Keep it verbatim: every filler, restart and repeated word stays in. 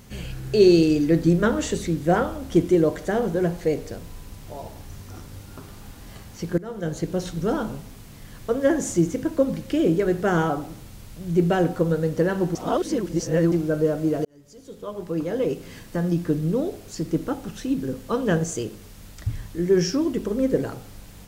Et le dimanche suivant, qui était l'octave de la fête. Oh. C'est que là, on ne dansait pas souvent. On dansait, c'est pas compliqué. Il n'y avait pas des balles comme maintenant. Vous, pouvez, oh, si vous avez envie d'aller danser, ce soir, vous pouvez y aller. Tandis que nous, ce n'était pas possible. On dansait le jour du premier de l'an.